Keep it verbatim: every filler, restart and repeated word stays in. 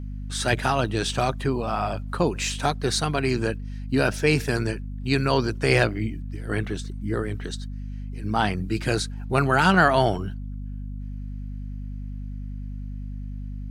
psychologist, talk to a coach, talk to somebody that you have faith in, that you know that they have their interest, your interest in mind. Because when we're on our own,